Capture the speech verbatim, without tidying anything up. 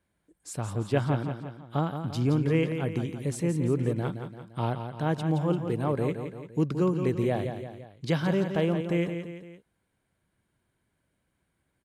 ᱥᱟᱦᱡᱟᱦᱟᱱ ᱟᱜ ᱡᱤᱭᱚᱱ ᱨᱮ ᱟᱹᱰᱤ ᱮᱥᱮᱨ ᱧᱩᱨ ᱞᱮᱱᱟ ᱟᱨ ᱛᱟᱡᱢᱚᱦᱚᱞ ᱵᱮᱱᱟᱣ ᱨᱮ ᱩᱫᱽᱜᱟᱹᱣ ᱞᱮᱫᱮᱭᱟᱭ, ᱡᱟᱦᱟᱸᱨᱮ ᱛᱟᱭᱚᱢ ᱛᱮ